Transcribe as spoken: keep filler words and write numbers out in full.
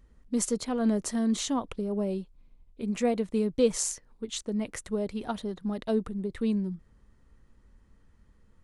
Mister Challoner turned sharply away, in dread of the abyss which the next word he uttered might open between them.